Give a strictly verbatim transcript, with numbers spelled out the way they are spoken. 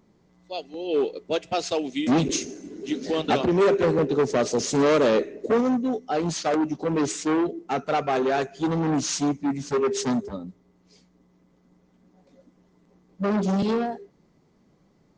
Por favor, pode passar o vídeo de quando... A primeira pergunta que eu faço à senhora é, quando a InSaúde começou a trabalhar aqui no município de Feira de Santana? Bom dia.